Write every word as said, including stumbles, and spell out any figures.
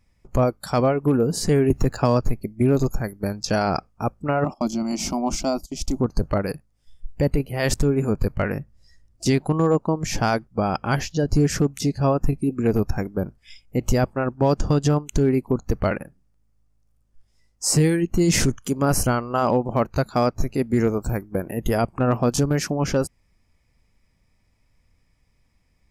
বা খাবারগুলো সেহরিতে খাওয়া থেকে বিরত থাকবেন, যা আপনার হজমের সমস্যা সৃষ্টি করতে পারে। পেটে গ্যাস তৈরি হতে পারে। যে কোনো রকম শাক বা আঁশ জাতীয় সবজি খাওয়া থেকে বিরত থাকবেন, এটি আপনার বদহজম তৈরি করতে পারে। সেহরিতে শুটকি মাছ রান্না ও ভর্তা খাওয়া থেকে বিরত থাকবেন, এটি আপনার হজমের সমস্যা